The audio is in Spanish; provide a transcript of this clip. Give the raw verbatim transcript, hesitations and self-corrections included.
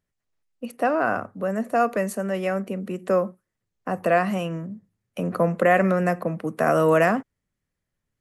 Estaba, bueno, estaba pensando ya un tiempito atrás en, en comprarme una computadora.